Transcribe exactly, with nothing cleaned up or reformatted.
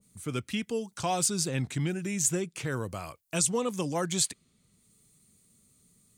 for the people, causes, and communities they care about. As one of the largest